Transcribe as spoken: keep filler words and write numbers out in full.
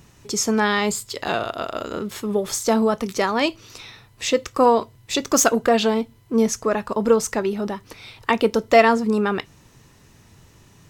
sa nájsť uh, vo vzťahu a tak ďalej. Všetko, všetko sa ukáže neskôr ako obrovská výhoda. A keď to teraz vnímame